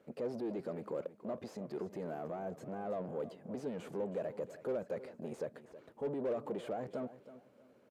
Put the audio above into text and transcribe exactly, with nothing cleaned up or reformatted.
Kezdődik, amikor napi szintű rutinná vált nálam, hogy bizonyos vloggereket követek, nézek. Hobbiból akkor is vágtam,